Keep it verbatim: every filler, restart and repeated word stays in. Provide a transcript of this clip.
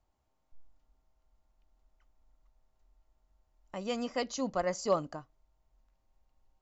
а я не хочу поросенка